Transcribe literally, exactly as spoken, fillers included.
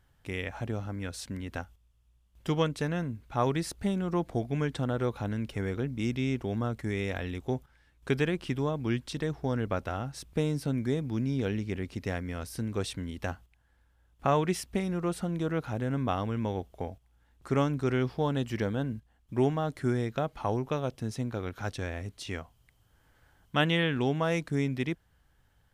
하게 하려 함이었습니다. 두 번째는 바울이 스페인으로 복음을 전하러 가는 계획을 미리 로마 교회에 알리고 그들의 기도와 물질의 후원을 받아 스페인 선교의 문이 열리기를 기대하며 쓴 것입니다. 바울이 스페인으로 선교를 가려는 마음을 먹었고 그런 그를 후원해 주려면 로마 교회가 바울과 같은 생각을 가져야 했지요. 만일 로마의 교인들이